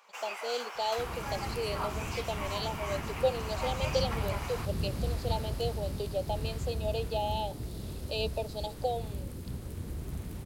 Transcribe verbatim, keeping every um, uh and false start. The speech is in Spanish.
bastante delicado que está sucediendo mucho también en la juventud. Bueno, y no solamente la juventud, porque esto no solamente de juventud, ya también señores, ya eh, personas con